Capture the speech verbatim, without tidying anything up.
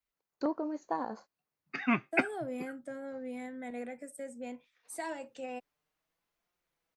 ¿Tú cómo estás? Todo bien, todo bien. Me alegra que estés bien. Sabe que